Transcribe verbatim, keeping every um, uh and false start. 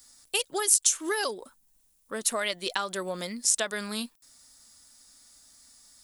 "It was true," retorted the elder woman stubbornly.